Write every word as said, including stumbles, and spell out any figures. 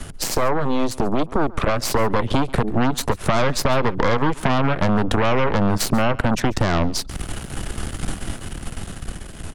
Selwyn used the weekly press so that he could reach the fireside of every farmer and the dweller in the small country towns.